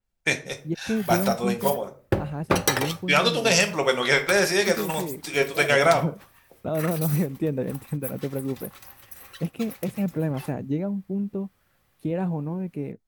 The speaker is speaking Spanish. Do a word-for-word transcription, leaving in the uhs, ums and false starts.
Y es que Va a llega un estar todo punto, incómodo. ajá, exacto, llega un Estoy punto dándote un donde, ejemplo, pero no quiere decir sí, que tú sí, no, sí, que tú tengas claro, grado. claro. No, no, no, yo entiendo, yo entiendo, no te preocupes. Es que ese es el problema, o sea, llega un punto, quieras o no, de que